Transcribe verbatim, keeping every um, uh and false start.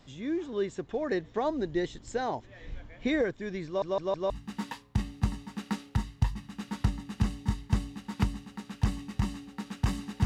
is usually supported from the dish itself. Here, through these low, low, low, low